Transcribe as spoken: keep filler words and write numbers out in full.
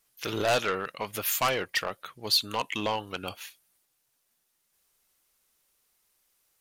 The ladder of the fire truck was not long enough.